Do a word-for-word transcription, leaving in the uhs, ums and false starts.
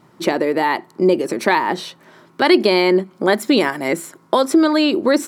each other that niggas are trash. But again, let's be honest. Ultimately, we're